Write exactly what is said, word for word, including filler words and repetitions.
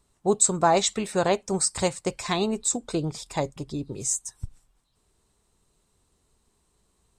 wo zum Beispiel für Rettungskräfte keine Zugänglichkeit gegeben ist.